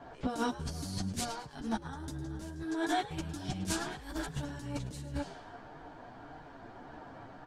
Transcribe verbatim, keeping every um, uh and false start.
Boss, I'm on my